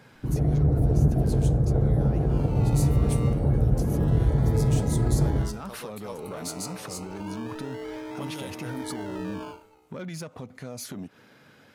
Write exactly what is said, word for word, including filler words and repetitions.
Nachfolger oder eine Nachfolgerin suchte, habe ich gleich die Hand gehoben, weil dieser Podcast für mich